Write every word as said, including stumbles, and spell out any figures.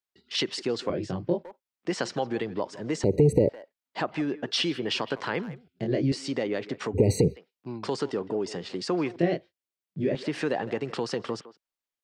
ship skills, for example. These are small building blocks, and these are things that help you achieve in a shorter time and let you see that you're actually progressing mm. closer to your goal, essentially. So with that, you actually feel that I'm getting closer and closer